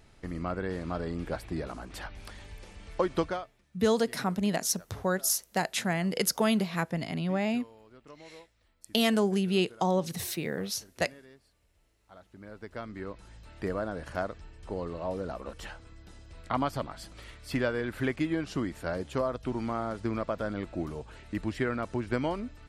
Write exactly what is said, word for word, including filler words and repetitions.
Mi madre, Made in Castilla-La Mancha. Hoy toca build a company that supports that trend. It's going to happen anyway, and alleviate all of the fears that a las primeras de cambio te van a dejar colgado de la brocha. A más a más. Si la del flequillo en Suiza echó a Artur Mas de una pata en el culo y pusieron a Puigdemont,